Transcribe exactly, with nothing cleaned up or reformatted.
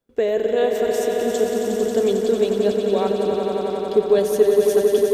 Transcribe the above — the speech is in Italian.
per far sì che un certo comportamento venga attuato, che può essere del sacchettaggio.